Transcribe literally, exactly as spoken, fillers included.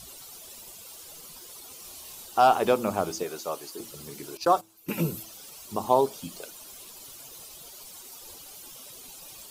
Uh, I don't know how to say this, obviously, so I'm going to give it a shot. Mahal Kita.